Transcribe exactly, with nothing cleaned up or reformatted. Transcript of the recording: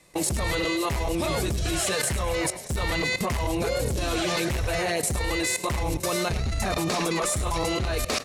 Coming along, you visibly set stones, some in the prong. I can tell you ain't never had someone this long. One night, have them humming my song like